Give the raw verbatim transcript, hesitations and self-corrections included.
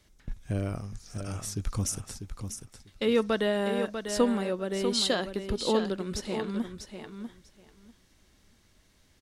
Ja, superkonstigt, ja, superkonstigt. Jag jobbade, jag jobbade sommarjobbade i köket på ett ålderdomshem.